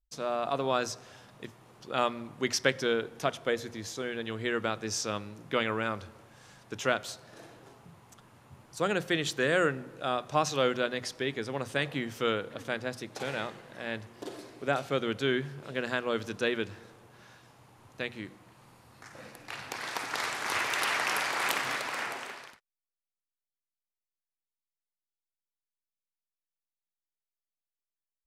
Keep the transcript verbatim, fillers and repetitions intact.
Uh, otherwise, if, um, we expect to touch base with you soon, and you'll hear about this um, going around the traps. So I'm going to finish there and uh, pass it over to our next speakers. I want to thank you for a fantastic turnout, and without further ado, I'm going to hand it over to David. Thank you.